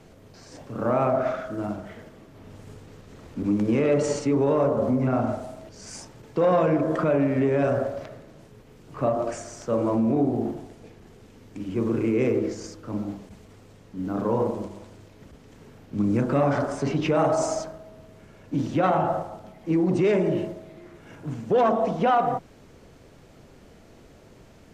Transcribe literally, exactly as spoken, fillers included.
Страшно. Мне сегодня столько лет, как самому еврейскому народу. Мне кажется сейчас, я иудей, вот я